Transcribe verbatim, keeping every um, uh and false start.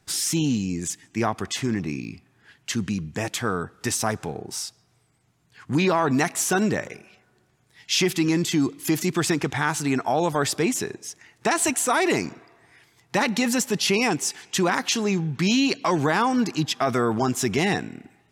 seize the opportunity to be better disciples. We are next Sunday shifting into fifty percent capacity in all of our spaces. That's exciting. That gives us the chance to actually be around each other once again.